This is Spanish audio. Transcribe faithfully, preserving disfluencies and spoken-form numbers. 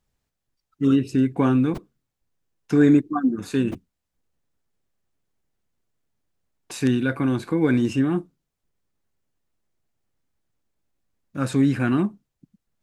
Sí, sí, ¿cuándo? Tú dime cuándo, sí. Sí, la conozco, buenísima. A su hija, ¿no?